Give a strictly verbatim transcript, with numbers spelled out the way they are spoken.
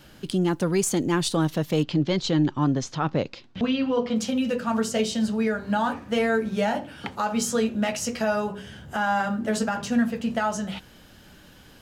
Speaking at the recent National F F A convention on this topic. We will continue the conversations. We are not there yet. Obviously, Mexico, um, there's about two hundred fifty thousand